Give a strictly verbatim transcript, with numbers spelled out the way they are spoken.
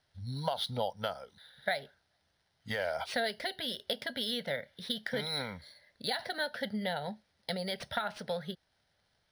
must not know. Right. Yeah. So it could be it could be either. He could mm. Yakumo could know. I mean, it's possible he